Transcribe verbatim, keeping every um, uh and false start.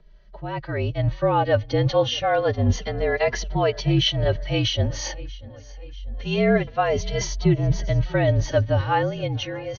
quackery and fraud of dental charlatans and their exploitation of patients. Pierre advised his students and friends of the highly injurious